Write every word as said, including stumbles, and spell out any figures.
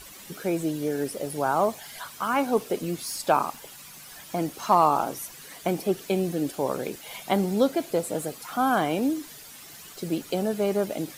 crazy years as well. I hope that you stop and pause and take inventory and look at this as a time to be innovative and